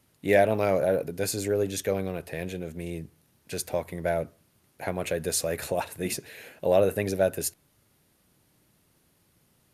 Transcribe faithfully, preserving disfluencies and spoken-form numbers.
Yeah, I don't know. I, this is really just going on a tangent of me just talking about how much I dislike a lot of these, a lot of the things about this